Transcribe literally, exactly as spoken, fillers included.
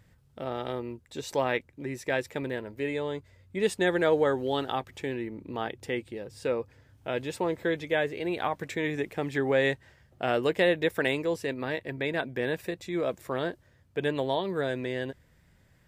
um, just like these guys coming in and videoing. You just never know where one opportunity might take you. So uh, just want to encourage you guys, any opportunity that comes your way, uh, look at it at different angles. It might, it may not benefit you up front, but in the long run, man,